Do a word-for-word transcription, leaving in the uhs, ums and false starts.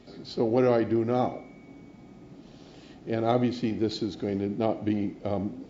So what do I do now? And obviously this is going to not be um,